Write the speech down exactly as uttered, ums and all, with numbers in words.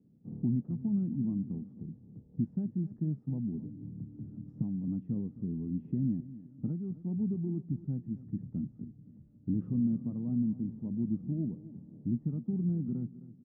У микрофона Иван Толстой. Писательская свобода. С самого начала своего вещания Радио Свобода было писательской станцией. Лишенная парламента и свободы слова, литературная гражданская